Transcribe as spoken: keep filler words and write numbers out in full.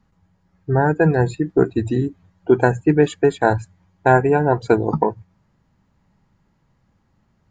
مرد نجیب رو دیدی؟ دو دستی بهش بچسب، بقیه رو هم صدا کن!